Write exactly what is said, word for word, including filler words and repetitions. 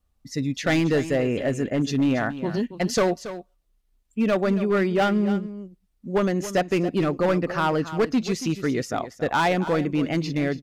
you said you trained, you trained as a as an engineer, as an engineer. Mm-hmm. and so, so you know when you, know, you were a young, young woman stepping, you know, going to college, college what did you what see did you for yourself? yourself? That I am going to be an engineer